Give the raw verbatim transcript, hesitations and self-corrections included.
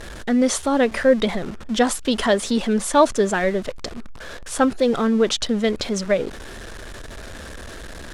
and this thought occurred to him just because he himself desired a victim, something on which to vent his rage.